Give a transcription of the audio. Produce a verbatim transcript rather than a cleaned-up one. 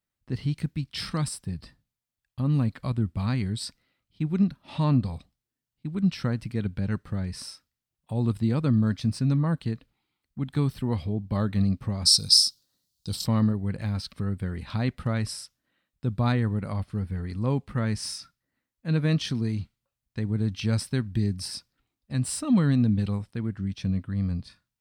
that he could be trusted. Unlike other buyers, he wouldn't handle. He wouldn't try to get a better price. All of the other merchants in the market would go through a whole bargaining process. The farmer would ask for a very high price, the buyer would offer a very low price, and eventually they would adjust their bids, and somewhere in the middle they would reach an agreement.